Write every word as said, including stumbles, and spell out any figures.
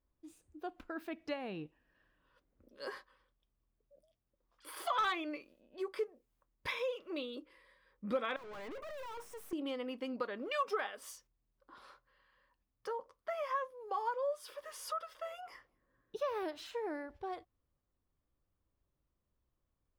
It's the perfect day. Uh, fine, you can paint me, but I don't want anybody else to see me in anything but a new dress. Don't they have models for this sort of thing? Yeah, sure, but...